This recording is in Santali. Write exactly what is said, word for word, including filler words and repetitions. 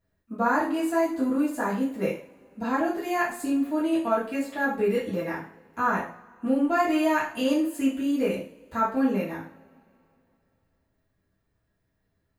ᱵᱟᱨ ᱜᱮᱥᱟᱭ ᱛᱩᱨᱩᱭ ᱥᱟᱹᱦᱤᱛ ᱨᱮ ᱵᱷᱟᱨᱚᱛ ᱨᱮᱭᱟᱜ ᱥᱤᱢᱯᱷᱚᱱᱤ ᱚᱨᱠᱮᱥᱴᱨᱟ ᱵᱮᱨᱮᱫ ᱞᱮᱱᱟ ᱟᱨ ᱢᱩᱢᱵᱟᱭ ᱨᱮᱭᱟᱜ ᱮᱱ ᱥᱤ ᱯᱤ ᱨᱮ ᱛᱷᱟᱯᱚᱱ ᱞᱮᱱᱟ ᱾